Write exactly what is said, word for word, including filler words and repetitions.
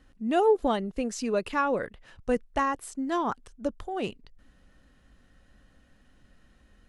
No one thinks you a coward, but that's not the point.